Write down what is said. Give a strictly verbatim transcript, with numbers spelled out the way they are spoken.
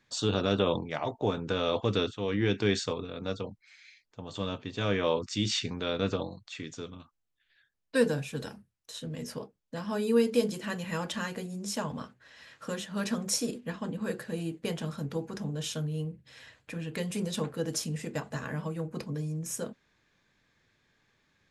适合那种摇滚的，或者说乐队手的那种，怎么说呢，比较有激情的那种曲子吗？对的，是的，是没错。然后因为电吉他你还要插一个音效嘛，合合成器，然后你会可以变成很多不同的声音，就是根据你这首歌的情绪表达，然后用不同的音色。